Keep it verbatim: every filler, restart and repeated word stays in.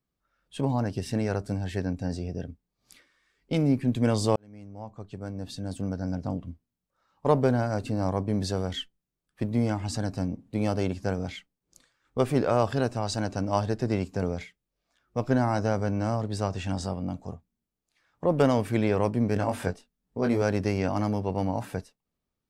Sübhaneke, seni yarattığın her şeyden tenzih ederim. İnni kuntu minez zalimin, muhakkak ki ben nefsine zulmedenlerden oldum. Rabbena atina, Rabbim bize ver. Fid dünya haseneten, dünyada iyilikler ver. Ve fil ahirete haseneten, ahirette de iyilikler ver. Ve qina azaben nar, bizi ateşin azabından koru. Rabbena ufili, Rabbim beni affet. Ve li valideyye, anamı babamı affet.